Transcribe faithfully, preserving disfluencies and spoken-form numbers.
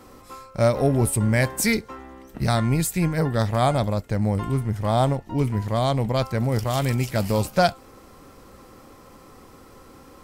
Ovo su meci. Ja mislim, evo ga hrana, brate moj. Uzmi hranu, uzmi hranu, brate moj, hrane nikad dosta.